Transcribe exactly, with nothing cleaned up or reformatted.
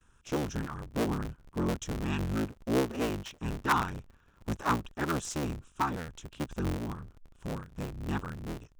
Children are born, grow to manhood, old age, and die without ever seeing fire to keep them warm, for they never need it.